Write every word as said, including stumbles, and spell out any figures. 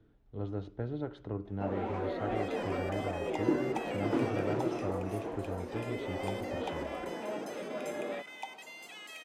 Les despeses extraordinàries necessàries que genera això seran sufragades per ambdós progenitors al cinquanta per cent.